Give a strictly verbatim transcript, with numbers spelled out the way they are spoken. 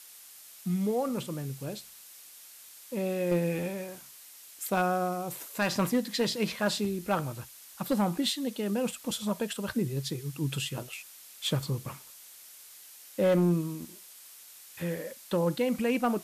μόνο στο main quest, ε, θα, θα αισθανθεί ότι ξέρεις, έχει χάσει πράγματα. Αυτό θα μου πεις είναι και μέρος του πώς θα να παίξει το παιχνίδι, έτσι, ούτως ή άλλως, σε αυτό το πράγμα. Ε, ε, το gameplay είπαμε ότι